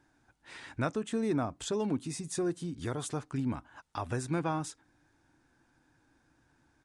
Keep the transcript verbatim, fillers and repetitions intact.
Natočil ji na přelomu tisíciletí Jaroslav Klíma a vezme vás